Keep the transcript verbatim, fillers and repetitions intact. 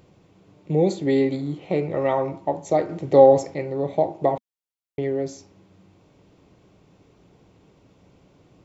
most really hang around outside the doors and will hog bathrooms mirrors